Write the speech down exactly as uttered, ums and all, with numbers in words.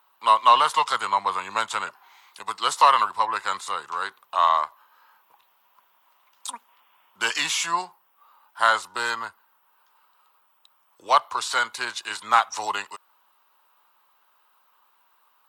now, now let's look at the numbers, and you mentioned it. But let's start on the Republican side, right? Uh, the issue has been what percentage is not voting.